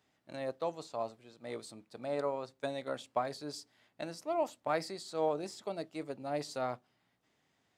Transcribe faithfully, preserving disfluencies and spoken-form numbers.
And the adobo sauce, which is made with some tomatoes, vinegar, spices. And it's a little spicy, so this is going to give it nice uh,